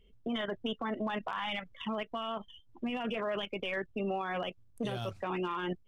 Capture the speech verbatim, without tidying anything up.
you know, the week went, went by and I'm kind of like, well, maybe I'll give her like a day or two more, like, who knows yeah. what's going on.